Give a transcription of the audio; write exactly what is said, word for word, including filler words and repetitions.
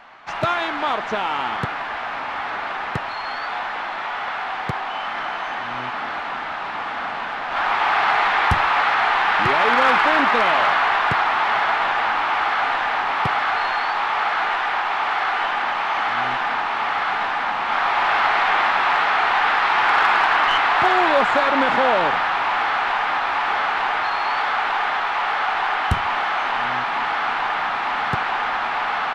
Sta in marcia. Y ahí va el centro. Ser mejor.